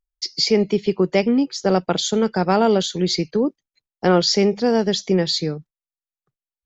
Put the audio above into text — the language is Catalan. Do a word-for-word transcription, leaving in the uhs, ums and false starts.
cientificotècnics de la persona que avala la sol·licitud en el centre de destinació.